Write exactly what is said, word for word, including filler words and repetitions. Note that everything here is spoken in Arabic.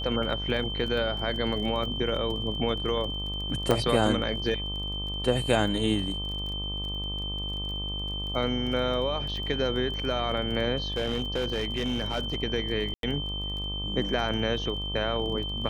تمن افلام كده، حاجه مجموعه كبيره قوي، مجموعه رعب. بتحكي عن تمن اجزاء. بتحكي عن ايه دي؟ عن وحش كده بيطلع على الناس، فاهم انت، زي جن، حد كده زي جن بيطلع على الناس وبتاع ويتبع